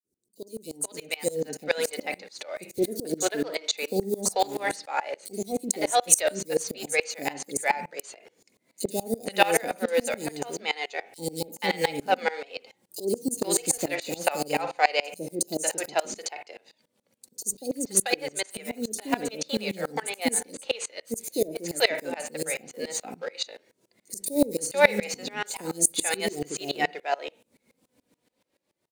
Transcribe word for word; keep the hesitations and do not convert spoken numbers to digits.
Goldie Vance is a thrilling detective story, with political intrigue, Cold War spies, and a healthy dose of speed racer-esque drag racing. The daughter of a resort hotel's manager and a nightclub mermaid, Goldie considers herself Gal Friday, the hotel's detective. Despite his misgivings that having a teenager horning in on his cases, it's clear who has the brains in this operation. The story races around town, showing us the seedy underbelly.